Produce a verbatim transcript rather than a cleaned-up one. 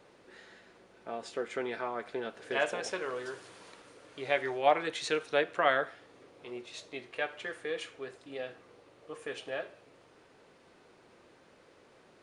I'll start showing you how I clean out the fish As bowl. I said earlier, you have your water that you set up the night prior, and you just need to capture your fish with the uh, little fish net.